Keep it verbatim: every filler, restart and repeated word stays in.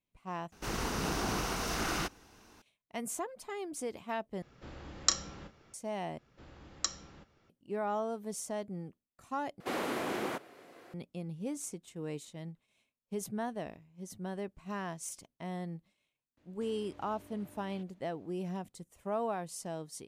path. And sometimes it happens, said, you're all of a sudden caught in his situation. His mother, his mother passed, and we often find that we have to throw ourselves